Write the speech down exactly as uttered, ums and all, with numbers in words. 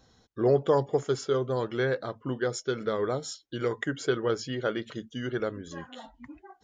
Longtemps professeur d'anglais à Plougastel d'Aulas, il occupe ses loisirs à l'écriture et la musique.